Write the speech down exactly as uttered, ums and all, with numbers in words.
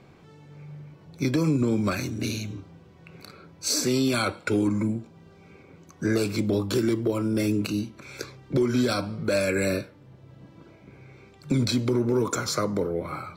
You don't know my name. Sinya Tolu, Legibo Gelebo Nengi, Bolia Bere, Njiburuburu Kasaborwa.